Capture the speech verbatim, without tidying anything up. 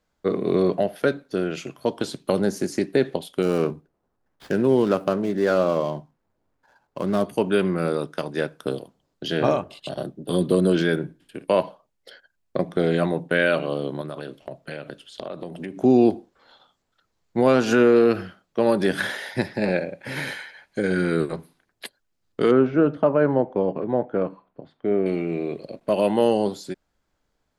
Euh, en fait, euh, je crois que c'est par nécessité parce que chez nous, la famille, il y a, on a un problème euh, cardiaque euh, j'ai- Ah, euh, dans, dans nos gènes, tu vois. Donc, euh, il y a mon père, euh, mon arrière-grand-père et tout ça. Donc, du coup, moi, je, comment dire, euh, euh, je travaille mon corps, mon cœur parce que euh, apparemment,